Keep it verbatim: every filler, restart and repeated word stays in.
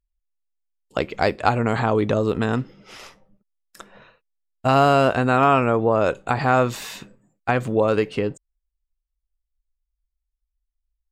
Like, I, I don't know how he does it, man. Uh, and then I don't know what. I have, I have What Are the Kids?